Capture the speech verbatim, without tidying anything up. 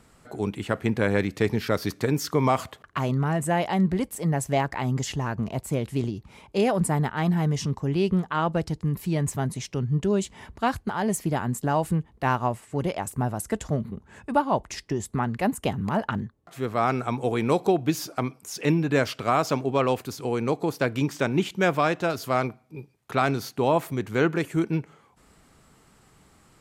Und ich habe hinterher die technische Assistenz gemacht. Einmal sei ein Blitz in das Werk eingeschlagen, erzählt Willi. Er und seine einheimischen Kollegen arbeiteten vierundzwanzig Stunden durch, brachten alles wieder ans Laufen. Darauf wurde erstmal was getrunken. Überhaupt stößt man ganz gern mal an. Wir waren am Orinoco bis ans Ende der Straße, am Oberlauf des Orinocos. Da ging es dann nicht mehr weiter. Es war ein kleines Dorf mit Wellblechhütten.